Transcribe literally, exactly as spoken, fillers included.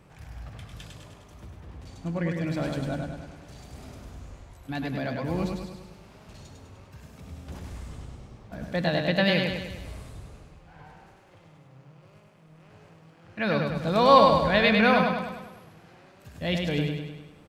No porque este no sabe chutar. Mate para por boost. A ver, pétate, pétate. Pero, hasta luego. Que vaya bien, bro. Ya estoy.